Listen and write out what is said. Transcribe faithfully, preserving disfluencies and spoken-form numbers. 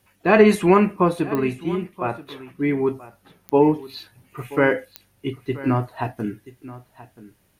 That is one possibility, but we would both prefer it did not happen.